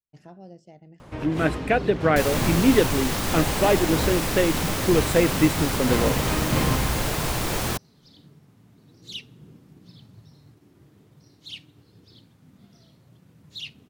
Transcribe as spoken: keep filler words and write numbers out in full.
ครับพอจะแชร์ได้ไหมครับ You must cut the bridle immediately and fly to the center stage to a safe distance from the road.